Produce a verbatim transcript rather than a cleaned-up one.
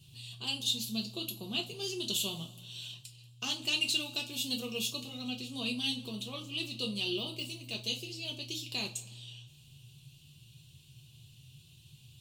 Αλλά είναι το συναισθηματικό του κομμάτι μαζί με το σώμα. Αν κάνει, ξέρω εγώ, κάποιο νευρογλωσσικό προγραμματισμό ή mind control, δουλεύει το μυαλό και δίνει κατεύθυνση για να πετύχει κάτι.